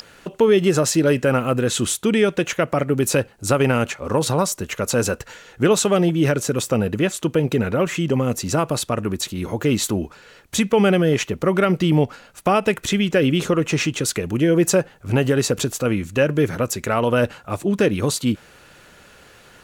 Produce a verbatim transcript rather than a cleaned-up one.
Odpovědi zasílejte na adresu studio tečka pardubice zavináč rozhlas tečka cé zet. Vylosovaný výherce dostane dvě vstupenky na další domácí zápas pardubických hokejistů. Připomeneme ještě program týmu. V pátek přivítají Východočeši České Budějovice, v neděli se představí v derby v Hradci Králové a v úterý hostí